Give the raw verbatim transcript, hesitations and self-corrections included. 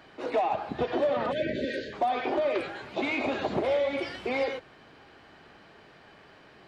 God, declare righteous by faith. Jesus paid it